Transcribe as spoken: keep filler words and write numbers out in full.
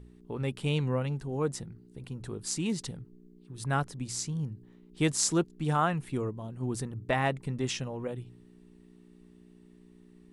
But when they came running towards him, thinking to have seized him, he was not to be seen. He had slipped behind Furibon, who was in a bad condition already.